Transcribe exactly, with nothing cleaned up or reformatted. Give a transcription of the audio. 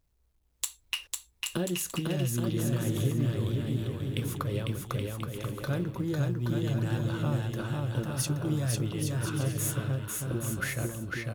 Alice kuyaziire nayehemera efuka ya mutwe kandi kuyabiire nabihata obuti bwe yabiire nahatisa omushara.